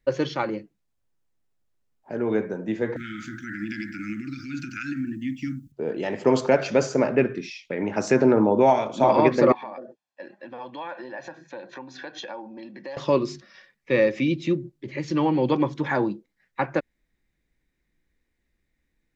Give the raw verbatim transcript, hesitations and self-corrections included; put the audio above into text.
اسيرش عليها. حلو جدا، دي فكره فكره جميله جدا. انا برضه حاولت اتعلم من اليوتيوب يعني فروم سكراتش بس ما قدرتش، فاهمني، حسيت ان الموضوع ما صعب اه جدا جدا. بصراحة الموضوع للأسف فروم سكراتش أو من البداية خالص في في يوتيوب بتحس إن هو الموضوع مفتوح أوي، حتى